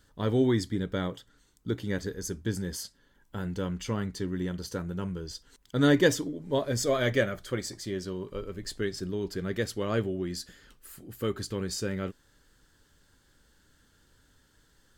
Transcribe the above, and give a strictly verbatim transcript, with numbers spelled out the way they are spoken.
I've always been about looking at it as a business and um, trying to really understand the numbers. And then I guess, so again, I have twenty-six years of experience in loyalty, and I guess where I've always f- focused on is saying, I'd